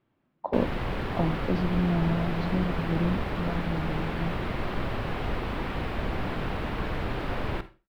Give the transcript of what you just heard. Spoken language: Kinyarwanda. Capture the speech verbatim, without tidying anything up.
ko abakozi b'Imana bagizwe haruguru baganiriye